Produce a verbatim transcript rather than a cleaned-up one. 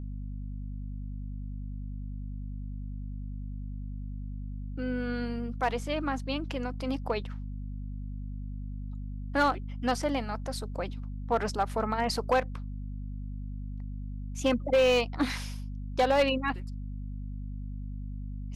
Mm, parece más bien que no tiene cuello. No, no se le nota su cuello por la forma de su cuerpo. Siempre, ya lo adivinas.